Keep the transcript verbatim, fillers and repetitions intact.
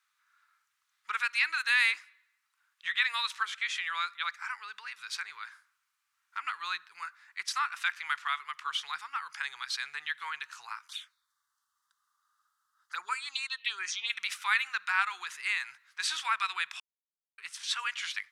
But if at the end of the day, you're getting all this persecution, you're like, you're like, I don't really believe this anyway. I'm not really, it's not affecting my private, my personal life. I'm not repenting of my sin. Then you're going to collapse. That what you need to do is you need to be fighting the battle within. This is why, by the way, Paul, it's so interesting.